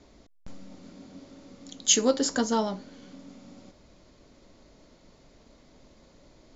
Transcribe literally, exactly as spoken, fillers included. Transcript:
чего ты сказала